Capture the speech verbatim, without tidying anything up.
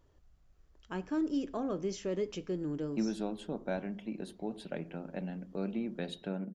I can't eat all of this shredded chicken noodles. He was also apparently a sports writer and an early Western